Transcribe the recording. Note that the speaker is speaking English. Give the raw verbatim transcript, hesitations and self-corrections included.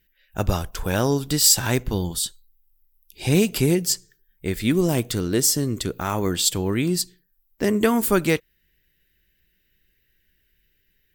about twelve disciples. Hey kids, if you like to listen to our stories, then don't forget